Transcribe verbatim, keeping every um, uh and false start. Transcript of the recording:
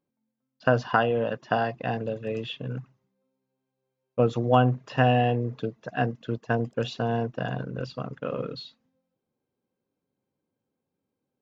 It has higher attack and evasion. Goes one ten to and to ten percent, and this one goes